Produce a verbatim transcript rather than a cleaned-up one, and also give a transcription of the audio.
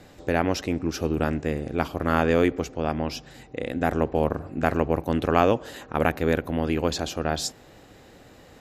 Esperamos que incluso durante la jornada de hoy pues podamos eh, darlo por, darlo por controlado. Habrá que ver, como digo, esas horas